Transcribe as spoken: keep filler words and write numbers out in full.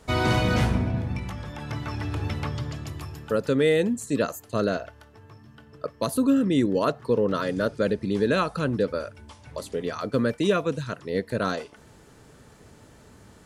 ප්‍රථමයෙන් සිරස්තල පසුගාමී වාත් කොරෝනා එන්නත් වැඩපිළිවෙල අඛණ්ඩව ඔස්ට්‍රේලියා අගමැති අවධාරණය කරයි.